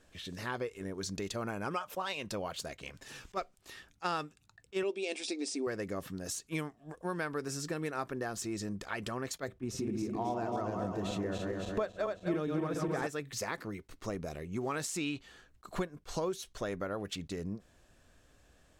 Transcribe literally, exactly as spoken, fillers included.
just didn't have it, and it was in Daytona, and I'm not flying to watch that game. But um, it'll be interesting to see where they go from this. You know, remember, this is going to be an up and down season. I don't expect B C to be all that relevant this year. But, but you know, you want to see guys like Zachary play better. You want to see Quentin Close play better, which he didn't.